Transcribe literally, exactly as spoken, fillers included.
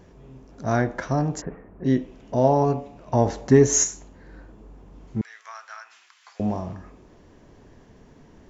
I can't eat all of this Navratan Korma.